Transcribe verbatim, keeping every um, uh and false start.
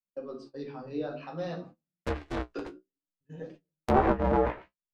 الإجابة الصحيحة هي الحمام.